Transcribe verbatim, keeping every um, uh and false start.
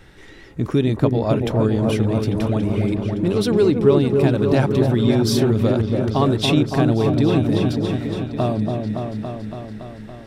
including a couple auditoriums from eighteen twenty-eight. I mean, it was a really brilliant kind of adaptive reuse, sort of a on-the-cheap kind of way of doing things. Um,